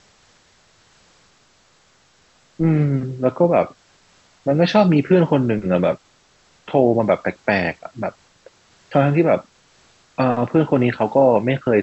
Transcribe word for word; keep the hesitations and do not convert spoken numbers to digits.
อืมแล้วก็แบบมันก็ชอบมีเพื่อนคนหนึ่งอะแบบโทรมาแบบแปลกๆอะแบบทั้งๆที่แบบเออเพื่อนคนนี้เขาก็ไม่เคย